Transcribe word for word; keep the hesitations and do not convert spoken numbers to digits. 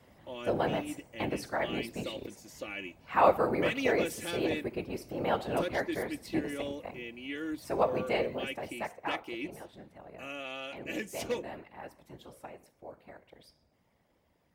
the limits and describe new species. However, we were curious to see if we could use female genital characters to do the same thing. So what we did was dissect out the female genitalia, and we examined them as potential sites for characters.